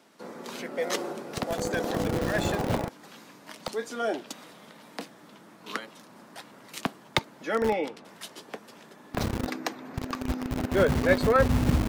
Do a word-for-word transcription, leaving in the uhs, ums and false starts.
Shipping one step from the progression. Switzerland. Right. Germany. Good. Next one.